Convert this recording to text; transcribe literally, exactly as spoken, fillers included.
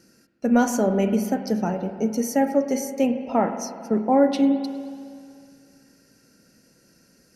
The muscle may be subdivided into several distinct parts from origin